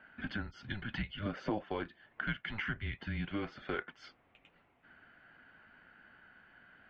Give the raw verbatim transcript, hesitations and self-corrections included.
Pollutants, in particular sulfite, could contribute to the adverse effects.